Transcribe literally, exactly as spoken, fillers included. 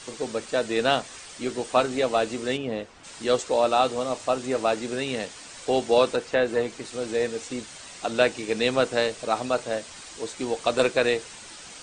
उनको बच्चा देना ये कोई फ़र्ज़ या वाजिब नहीं है, या उसको औलाद होना फ़र्ज़ या वाजिब नहीं है। वो बहुत अच्छा है, ज़ह किस्मत ज़ह नसीब अल्लाह की नेमत है, रहमत है, उसकी वो कदर करे।